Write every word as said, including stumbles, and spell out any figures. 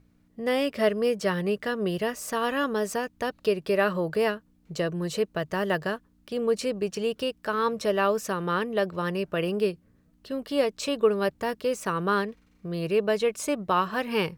नए घर में जाने का मेरा सारा मज़ा तब किरकिरा हो गया जब मुझे पता लगा कि मुझे बिजली के कामचलाऊ सामान लगवाने पड़ेंगे क्योंकि अच्छी गुणवत्ता के सामान मेरे बजट से बाहर हैं।